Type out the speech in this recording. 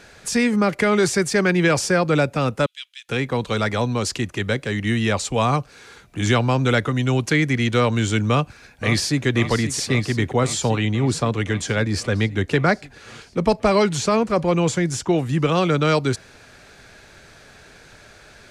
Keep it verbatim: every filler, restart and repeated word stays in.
Marquant le septième anniversaire de l'attentat perpétré contre la Grande Mosquée de Québec a eu lieu hier soir. Plusieurs membres de la communauté, des leaders musulmans, ainsi que des politiciens québécois se sont réunis au Centre culturel islamique de Québec. Le porte-parole du centre a prononcé un discours vibrant en l'honneur de